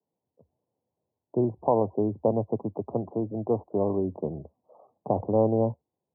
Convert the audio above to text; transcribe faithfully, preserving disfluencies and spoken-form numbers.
These policies benefited the country's industrial regions: Catalonia,